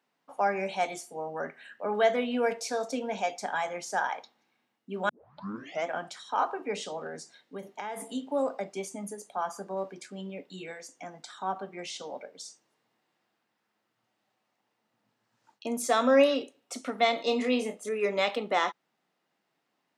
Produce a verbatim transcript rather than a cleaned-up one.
or your head is forward, or whether you are tilting the head to either side. You want your head on top of your shoulders with as equal a distance as possible between your ears and the top of your shoulders. In summary, to prevent injuries through your neck and back,